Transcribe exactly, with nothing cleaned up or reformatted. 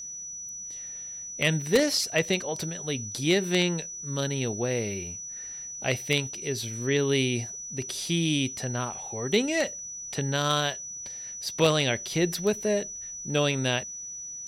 And this, I think, ultimately giving money away, I think, is really the key to not hoarding it, to not spoiling our kids with it, knowing that